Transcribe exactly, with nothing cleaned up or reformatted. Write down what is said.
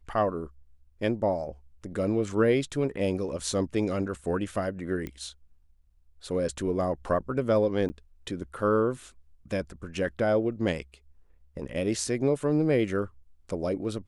powder, and ball, the gun was raised to an angle of something under forty-five degrees, so as to allow proper development to the curve that the projectile would make, and at a signal from the major, the light was